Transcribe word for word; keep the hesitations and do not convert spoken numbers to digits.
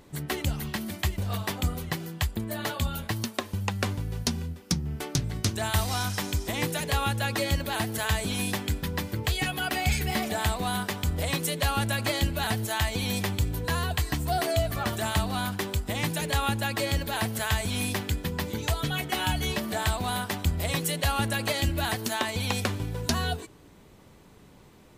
Dawa, ain't a dawa ta gel batai. Yeah, my baby. Dawa, ain't a dawa ta gel batai. Love you forever. Dawa, ain't a dawa ta gel batai. You are my darling. Dawa, ain't a dawa ta gel batai.